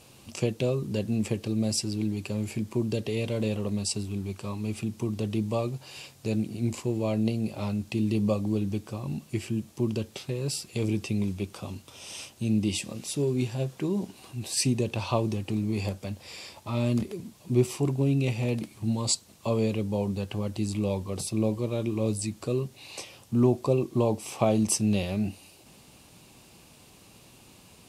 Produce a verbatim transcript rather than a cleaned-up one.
fatal, then fatal message will become. If you put that error, error message will become. If you put the debug, then info warning until debug will become. If you put the trace, everything will become in this one. So we have to see that how that will be happen. And before going ahead, you must aware about that what is logger. So logger are logical local log files name.